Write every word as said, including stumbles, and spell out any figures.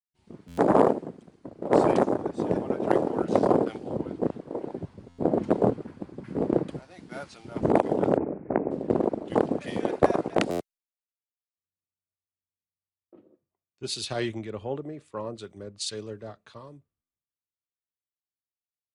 That's enough for you to duplicate. This is how you can get a hold of me, Franz at medsailor dot com.